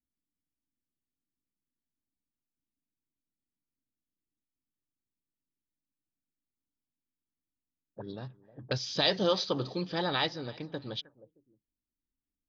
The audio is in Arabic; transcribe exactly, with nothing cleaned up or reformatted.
الله. بس ساعتها يا اسطى بتكون فعلا عايز انك انت تمشي.